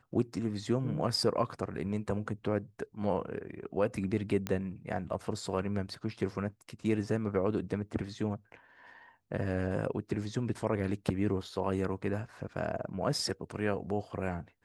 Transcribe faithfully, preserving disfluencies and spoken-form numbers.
والتلفزيون مم. مؤثر اكتر، لان انت ممكن تقعد م... وقت كبير جدا. يعني الاطفال الصغيرين ما يمسكوش تليفونات كتير زي ما بيقعدوا قدام التلفزيون. آه والتلفزيون بيتفرج عليه الكبير والصغير وكده، ف- فمؤثر بطريقة أو بأخرى يعني.